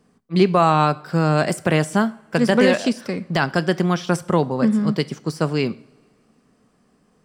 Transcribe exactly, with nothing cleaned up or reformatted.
либо к эспрессо. Когда То есть более ты, чистый. Да, когда ты можешь распробовать угу. вот эти вкусовые